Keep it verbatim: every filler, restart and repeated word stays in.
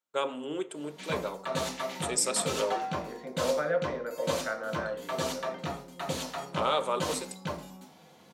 Fica muito, muito legal, cara. Sensacional. Então vale a pena colocar na, na agenda. Ah, vale você.